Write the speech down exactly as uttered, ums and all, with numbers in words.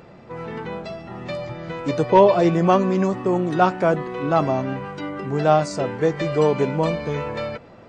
Ito po ay limang minutong lakad lamang mula sa Betigo, Belmonte,